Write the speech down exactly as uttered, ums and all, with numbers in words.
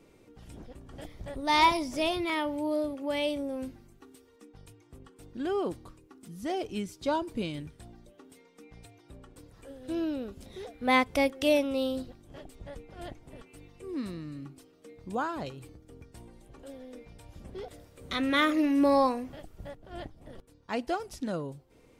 لا زينة وويل. Look, Zay is jumping. Hmm, Makagini. Hmm, why? Amahumo. I don't know.